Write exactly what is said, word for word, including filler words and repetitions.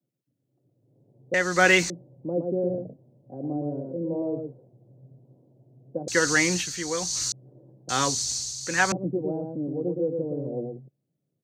Hey everybody, Mike here at my uh, in-laws backyard range, if you will. Uh, been having some people ask me, what is their killer hole?